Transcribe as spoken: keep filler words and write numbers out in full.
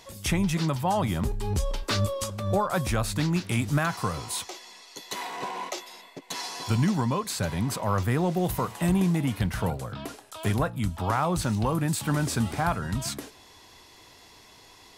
changing the volume, or adjusting the eight macros. The new remote settings are available for any MIDI controller. They let you browse and load instruments and patterns,